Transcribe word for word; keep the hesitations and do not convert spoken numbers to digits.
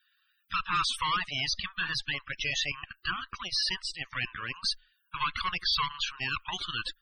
For the past five years, Kimber has been producing darkly sensitive renderings of iconic songs from the alternate